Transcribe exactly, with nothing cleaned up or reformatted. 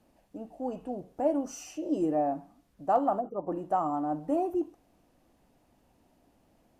in cui tu per uscire dalla metropolitana devi